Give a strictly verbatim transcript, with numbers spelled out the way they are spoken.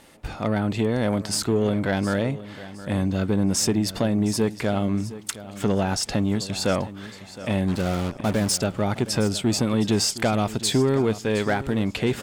around here. I went to school in Grand Marais, and I've been in the cities playing music um, for the last ten years or so. And uh, my band Step Rockets has recently just got off a tour with a rapper named K